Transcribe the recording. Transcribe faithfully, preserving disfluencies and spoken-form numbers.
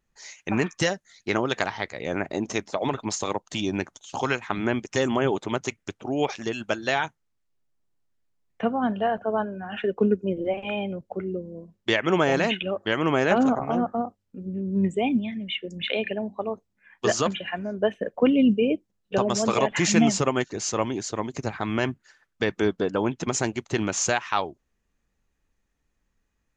ان صح. انت، يعني اقول لك على حاجه، يعني انت عمرك ما استغربتي انك بتدخل الحمام بتلاقي الميه اوتوماتيك بتروح للبلاعه؟ طبعا، لا طبعا عارفة ده كله بميزان وكله. بيعملوا يعني مش ميلان، لو بيعملوا اه ميلان في الحمام. اه اه بميزان، يعني مش مش اي كلام وخلاص. لا بالظبط. مش الحمام بس، كل البيت اللي طب هو ما مودي على استغربتيش ان الحمام. السيراميك السيراميك سيراميكة الحمام، ب... ب... ب... لو انت مثلا جبت المساحه